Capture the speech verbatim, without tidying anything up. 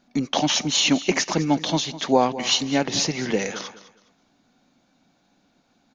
une transmission extrêmement transitoire du signal cellulaire.